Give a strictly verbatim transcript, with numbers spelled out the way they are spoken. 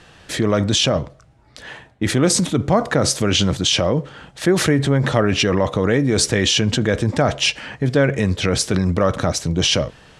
if you like the show. If you listen to the podcast version of the show, feel free to encourage your local radio station to get in touch if they're interested in broadcasting the show.